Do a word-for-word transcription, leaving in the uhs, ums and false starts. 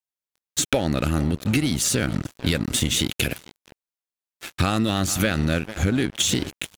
spanade han mot Grisön genom sin kikare. Han och hans vänner höll utkik